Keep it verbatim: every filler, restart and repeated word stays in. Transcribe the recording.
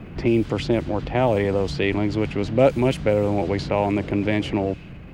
fifteen percent mortality of those seedlings, which was much better than what we saw in the conventional